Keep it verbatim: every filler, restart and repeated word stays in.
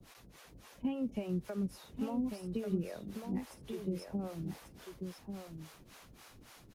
Painting from a small Painting studio from a small next studio to his home. Next to his home.